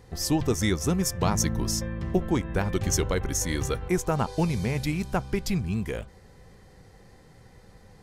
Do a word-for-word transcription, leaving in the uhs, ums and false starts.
Consultas e exames básicos. O cuidado que seu pai precisa está na Unimed Itapetininga.